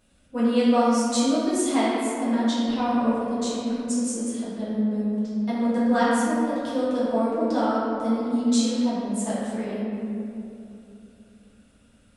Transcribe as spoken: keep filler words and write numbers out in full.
When he had lost two of his heads, the magic power over the two princesses had been removed, and when the blacksmith had killed the horrible dog, then he too had been set free.